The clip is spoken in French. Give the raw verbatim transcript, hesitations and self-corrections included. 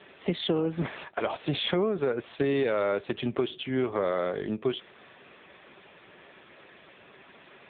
ces choses? Alors ces choses, c'est euh, c'est une posture, euh, une posture